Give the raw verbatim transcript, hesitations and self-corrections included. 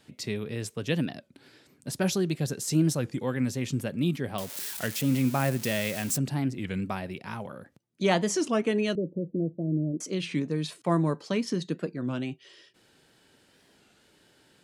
to is legitimate, especially because it seems like the organizations that need your help are changing by the day and sometimes even by the hour. Yeah, this is like any other personal finance issue. There's far more places to put your money.